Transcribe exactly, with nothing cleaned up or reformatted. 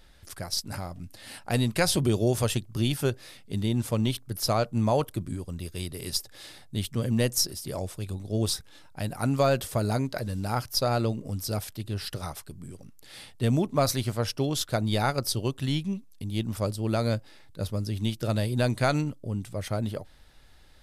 Kasten haben. Ein Inkassobüro verschickt Briefe, in denen von nicht bezahlten Mautgebühren die Rede ist. Nicht nur im Netz ist die Aufregung groß. Ein Anwalt verlangt eine Nachzahlung und saftige Strafgebühren. Der mutmaßliche Verstoß kann Jahre zurückliegen, in jedem Fall so lange, dass man sich nicht daran erinnern kann und wahrscheinlich auch